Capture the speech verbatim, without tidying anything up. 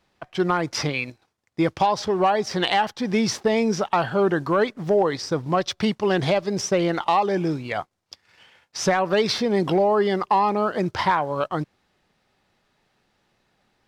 Chapter nineteen. The apostle writes, "And after these things I heard a great voice of much people in heaven saying, Alleluia. Salvation and glory and honor and power unto